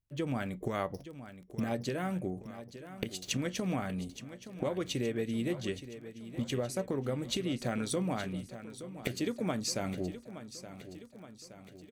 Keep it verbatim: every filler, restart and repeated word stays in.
omwani gwabo nagira ngu ekiti kimwe ky'omwani wabo kireeberiire gye nikibaasa kurugamu kiri itaano z'omwani ekiri kumanyisa ngu